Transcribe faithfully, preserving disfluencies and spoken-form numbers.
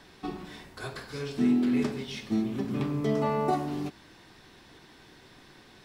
как каждой клеточкой люблю.